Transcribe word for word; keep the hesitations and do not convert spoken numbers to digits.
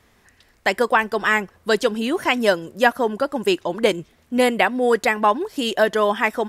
Tại cơ quan công an, vợ chồng Hiếu khai nhận do không có công việc ổn định nên đã mua trang bóng khi Euro hai không